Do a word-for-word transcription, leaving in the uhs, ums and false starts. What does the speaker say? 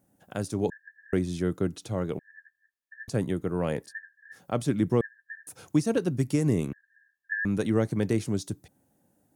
as to what phrases you're going to target, what content you're going to write. Absolutely brilliant. We said at the beginning that your recommendation was to